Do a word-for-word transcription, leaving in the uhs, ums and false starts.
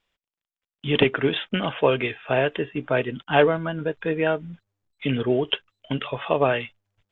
Ihre größten Erfolge feierte sie bei den Ironman-Wettbewerben in Roth und auf Hawaii.